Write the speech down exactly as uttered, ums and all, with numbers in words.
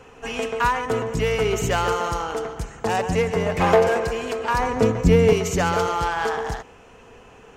I did it on the beat, I imitation.